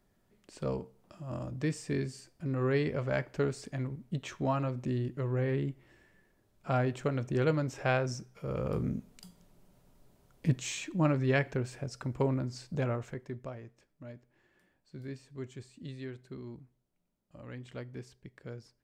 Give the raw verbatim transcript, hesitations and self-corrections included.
So uh, this is an array of vectors, and each one of the array, uh, each one of the elements has, um, each one of the actors has components that are affected by it, right? So this was just easier to arrange like this because